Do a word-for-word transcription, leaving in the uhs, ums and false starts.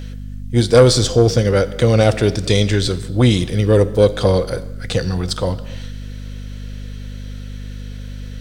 He was, that was his whole thing about going after the dangers of weed, and he wrote a book called, I can't remember what it's called.